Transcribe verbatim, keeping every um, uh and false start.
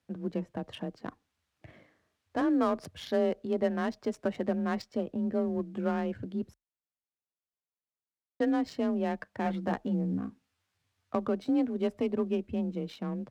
dwudziesta trzecia. Ta noc przy jedenaście sto siedemnaście Inglewood Drive Gibson zaczyna się jak każda inna. O godzinie dwudziestej drugiej pięćdziesiąt